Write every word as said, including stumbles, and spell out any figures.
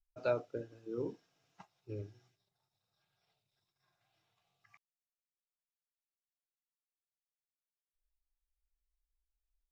Tapeu. Hmm.